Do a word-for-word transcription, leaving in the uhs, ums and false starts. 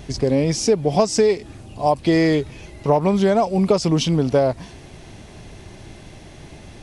करें, इससे बहुत से आपके प्रॉब्लम्स जो है ना उनका सलूशन मिलता है।